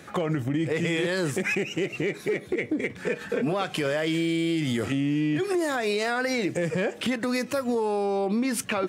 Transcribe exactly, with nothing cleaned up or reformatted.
conflict yes mwakio ya irio imi ya yari kindu gitagwo miscal